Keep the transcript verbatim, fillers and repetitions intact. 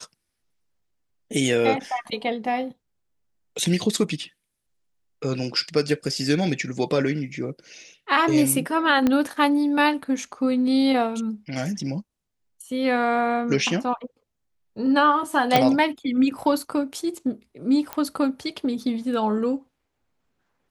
Et euh, Eh, ça fait quelle taille? c'est microscopique. Euh, donc je peux pas te dire précisément, mais tu le vois pas à l'œil nu, tu vois. Ah, Et mais euh, c'est comme un autre animal que je connais. euh, ouais, dis-moi. c'est... euh, Le chien? Attends. Non, c'est un Ah, pardon. animal qui est microscopique, microscopique, mais qui vit dans l'eau.